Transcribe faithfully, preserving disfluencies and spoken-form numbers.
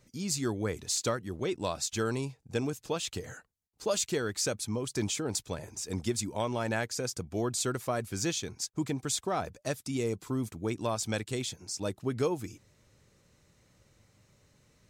easier way to start your weight loss journey than with PlushCare. PlushCare accepts most insurance plans and gives you online access to board-certified physicians who can prescribe F D A-approved weight loss medications like Wegovy